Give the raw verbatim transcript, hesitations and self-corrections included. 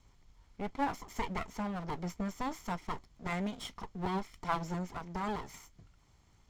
Reports said that some of the businesses suffered damage worth thousands of dollars.